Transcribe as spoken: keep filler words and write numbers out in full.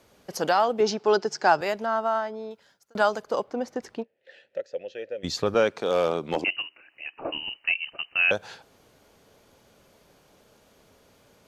Co dál? Běží politická vyjednávání? Jste dál takto optimistický? Tak samozřejmě ten výsledek uh, mohl...